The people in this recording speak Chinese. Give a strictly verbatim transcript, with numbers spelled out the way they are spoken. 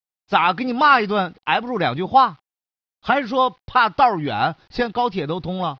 咋给你骂一顿挨不住两句话？还是说怕道远，现在高铁都通了，